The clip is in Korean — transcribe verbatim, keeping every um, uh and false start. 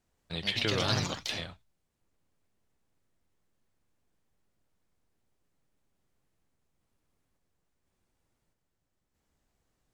많이 필요로 하는 것 같아요.